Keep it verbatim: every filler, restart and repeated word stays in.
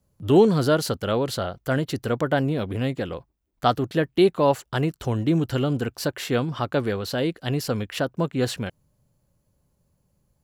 दोन हजार सतरा वर्सा ताणें चित्रपटांनी अभिनय केलो, तातूंतल्या टेक ऑफ आनी थोंडीमुथलम दृक्सक्षीयम हाका वेवसायीक आनी समिक्षात्मक यश मेळ्ळें.